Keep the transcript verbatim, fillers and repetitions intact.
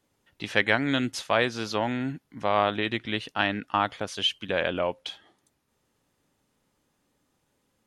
Die vergangenen zwei Saison war lediglich ein A-Klasse-Spieler erlaubt.